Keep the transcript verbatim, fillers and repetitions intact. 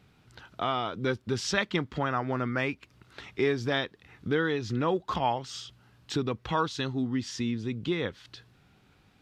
Uh, the, the second point I want to make is that there is no cost to the person who receives a gift.